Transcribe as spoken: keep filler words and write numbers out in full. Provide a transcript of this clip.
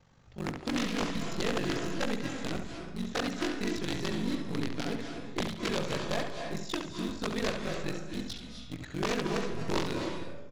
Pour le premier jeu officiel, l'islam était simple, il fallait sauter sur les ennemis pour les vaincre, éviter leurs attaques et surtout sauver la princesse Peach du cruel Lord Bowser.